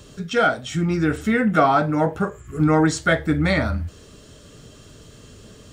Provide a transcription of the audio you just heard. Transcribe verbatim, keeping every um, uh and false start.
The judge, who neither feared God nor, per, nor respected man.